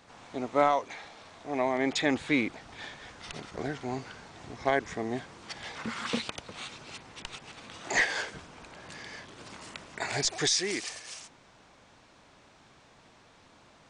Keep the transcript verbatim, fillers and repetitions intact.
in about, I don't know, I'm in ten feet. Oh, there's one. I'll hide from you. Let's proceed.